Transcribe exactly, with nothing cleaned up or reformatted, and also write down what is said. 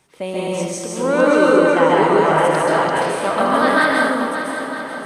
things through that